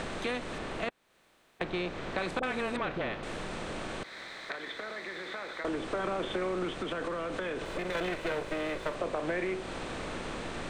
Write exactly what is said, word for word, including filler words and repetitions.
Και εκεί. Καλησπέρα κύριε Δήμαρχε. Καλησπέρα και σε εσάς. Καλησπέρα σε όλους τους ακροατές. Είναι αλήθεια ότι σε αυτά τα μέρη